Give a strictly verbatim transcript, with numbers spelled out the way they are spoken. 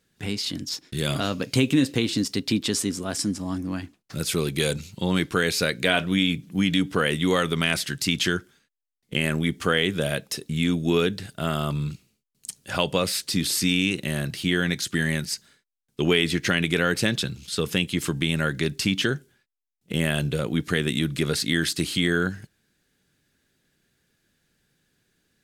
patience. Yeah. Uh, but taking his patience to teach us these lessons along the way. That's really good. Well, let me pray a sec. God, we, we do pray. You are the master teacher, and we pray that you would um, help us to see and hear and experience the ways you're trying to get our attention. So thank you for being our good teacher, and uh, we pray that you'd give us ears to hear